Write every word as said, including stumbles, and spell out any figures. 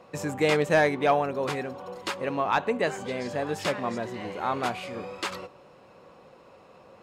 This is Gamer Tag. If y'all want to go hit him, hit him up. I think that's Gamer Tag. Let's check my messages. I'm not sure.